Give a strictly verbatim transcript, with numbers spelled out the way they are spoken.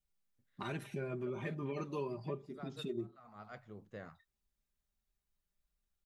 عارف آه، بحب برضه احط في فيه عشان تشيلي. تولع مع الاكل وبتاع.